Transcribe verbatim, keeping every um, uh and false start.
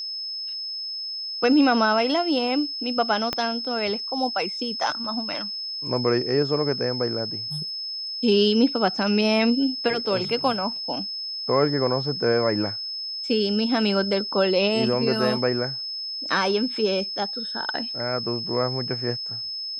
Pues mi mamá baila bien, mi papá no tanto, él es como paisita, más o menos. No, pero ellos son los que te deben bailar a ti. Sí, mis papás también, Sí, pero todo el que eso. conozco. Todo el que conoce te debe bailar. Sí, mis amigos del ¿Y dónde te deben colegio, bailar? hay en fiestas, tú sabes. Ah, tú, tú vas mucho a fiesta.